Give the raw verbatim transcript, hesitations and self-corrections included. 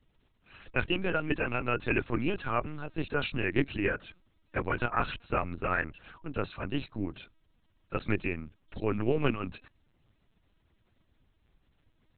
Nachdem wir dann miteinander telefoniert haben, hat sich das schnell geklärt. Er wollte achtsam sein und das fand ich gut. Das mit den Pronomen und